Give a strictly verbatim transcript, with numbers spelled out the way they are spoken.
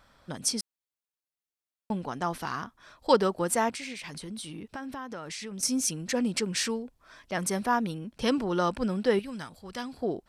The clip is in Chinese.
暖气用管道阀，获得国家知识产权局颁发的实用新型专利证书。两件发明填补了不能对用暖户单户